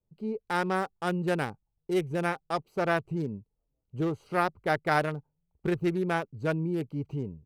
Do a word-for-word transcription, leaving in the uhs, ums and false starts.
उनकी आमा अञ्जना एकजना अप्सरा थिइन् जो श्रापका कारण पृथ्वीमा जन्मिएकी थिइन्।